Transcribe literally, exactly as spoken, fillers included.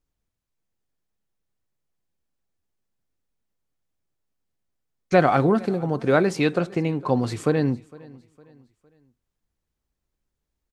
Claro, algunos tienen como tribales y otros tienen como si fueran